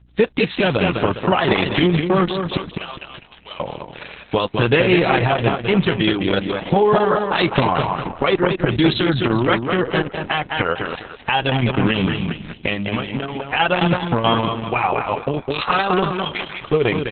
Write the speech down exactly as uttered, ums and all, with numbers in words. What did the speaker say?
fifty-seven for Friday, June first, two thousand twelve. Well, today I have an interview with horror icon, writer, producer, director, and actor, Adam Green. And you might know Adam from, wow, a whole pile of movies, including